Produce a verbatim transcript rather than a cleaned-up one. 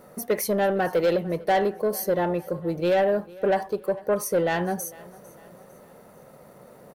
Inspeccionar materiales metálicos, cerámicos, vidriados, plásticos, porcelanas.